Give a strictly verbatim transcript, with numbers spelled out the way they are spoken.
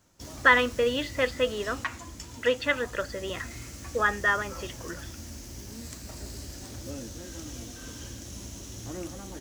Para impedir ser seguido, Richard retrocedía o andaba en círculos.